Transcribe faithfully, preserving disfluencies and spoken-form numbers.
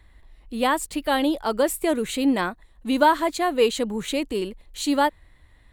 याच ठिकाणी अगस्त्य ऋषींना विवाहाच्या वेशभूषेतील शिवा